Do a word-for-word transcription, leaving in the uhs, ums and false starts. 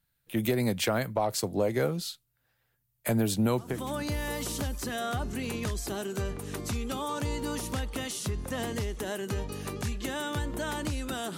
You're getting a giant box of Legos, and there's no picture.